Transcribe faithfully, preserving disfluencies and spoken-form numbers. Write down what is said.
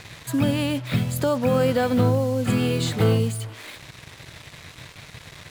Ми з тобою давно зійшлись.